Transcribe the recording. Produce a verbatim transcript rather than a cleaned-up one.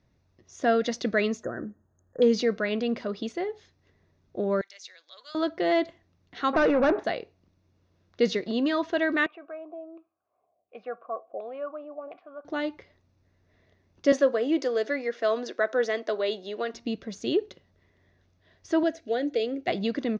So just to brainstorm, is your branding cohesive? Or does your logo look good? How about your website? Does your email footer match your branding? Is your portfolio what you want it to look like? Does the way you deliver your films represent the way you want to be perceived? So what's one thing that you could improve